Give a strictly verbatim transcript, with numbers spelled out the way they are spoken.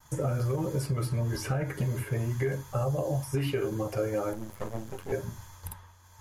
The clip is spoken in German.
Also, es müssen recyclingfähige, aber auch sichere Materialien verwendet werden.